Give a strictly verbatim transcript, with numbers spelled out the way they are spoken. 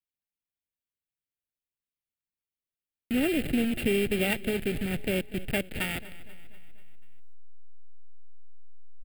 You're listening to the Outdoors is My Therapy podcast.